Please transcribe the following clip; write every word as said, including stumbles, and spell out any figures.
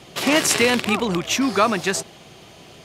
Can't stand people who chew gum and just